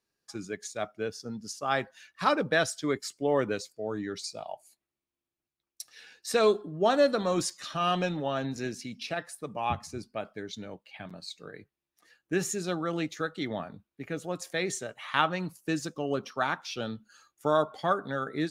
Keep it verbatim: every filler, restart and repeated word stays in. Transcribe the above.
accept this and decide how to best to explore this for yourself. So one of the most common ones is he checks the boxes, but there's no chemistry. This is a really tricky one because let's face it, having physical attraction for our partner is